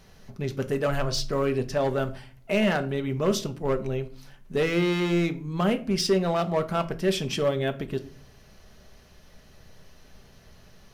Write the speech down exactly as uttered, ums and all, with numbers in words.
companies, but they don't have a story to tell them. And maybe most importantly, they might be seeing a lot more competition showing up because